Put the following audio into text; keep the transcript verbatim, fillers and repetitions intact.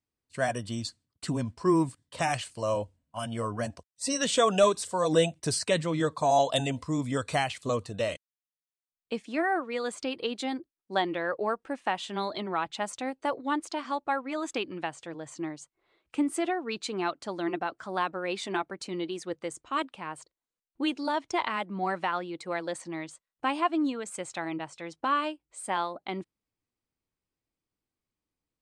strategies to improve cash flow on your rental. See the show notes for a link to schedule your call and improve your cash flow today. If you're a real estate agent, lender, or professional in Rochester that wants to help our real estate investor listeners, consider reaching out to learn about collaboration opportunities with this podcast. We'd love to add more value to our listeners by having you assist our investors buy, sell, and